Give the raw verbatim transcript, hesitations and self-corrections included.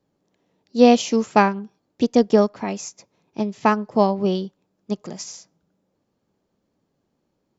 Ye Shufang Peter Gilchrist and Fang Kuo Wei Nicholas